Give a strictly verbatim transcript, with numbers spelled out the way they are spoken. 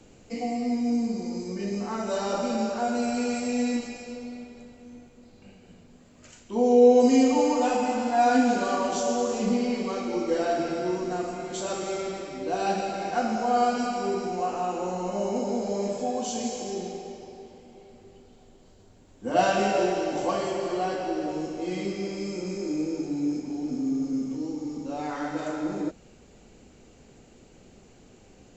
من عذاب أليم تؤمنون بالله ورسوله وتجاهدون في سبيل الله بأموالكم وأنفسكم ذلكم خير لكم إن